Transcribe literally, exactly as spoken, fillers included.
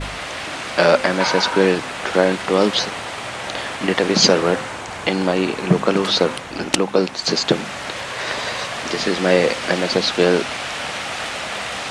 uh, M S S Q L twelve database server in my local host local system. This is my M S S Q L